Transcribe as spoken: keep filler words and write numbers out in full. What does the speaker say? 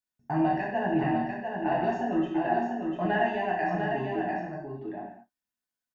al Mercat de la Vila, a la plaça de l'Hospital, on ara hi ha la Casa de Cultura.